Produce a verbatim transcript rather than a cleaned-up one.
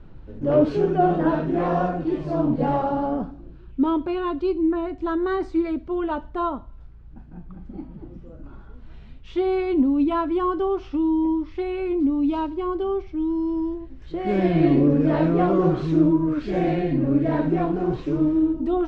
Dessous de l'avion qui sont bien. Mon père a dit de mettre la main sur l'épaule à temps. Chez nous, y a viande au chou, chez nous, y a viande au chou. Chez nous, y a viande au chou, chez nous, y a viande au chou.